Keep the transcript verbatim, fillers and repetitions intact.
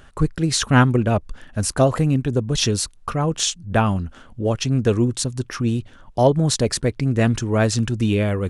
quickly scrambled up and, skulking into the bushes, crouched down, watching the roots of the tree, almost expecting them to rise into the air